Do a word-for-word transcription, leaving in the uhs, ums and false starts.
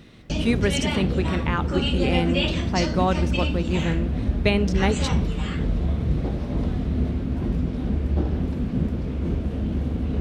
Hubris to think we can outwit the end, play God with what we're given, bend nature.